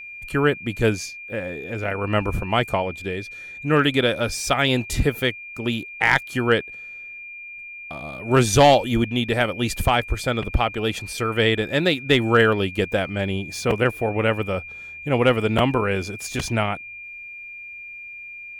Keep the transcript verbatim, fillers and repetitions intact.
accurate because, uh, as I remember from my college days, in order to get a, a scientifically accurate uh, result, you would need to have at least five percent of the population surveyed, and, and they, they rarely get that many. So therefore, whatever the you know whatever the number is, it's just not